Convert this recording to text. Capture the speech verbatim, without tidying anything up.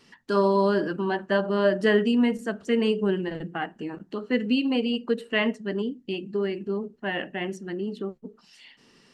तो मतलब जल्दी में सबसे नहीं घुल मिल पाती हूँ, तो फिर भी मेरी कुछ फ्रेंड्स बनी, एक दो एक दो फ्रेंड्स बनी जो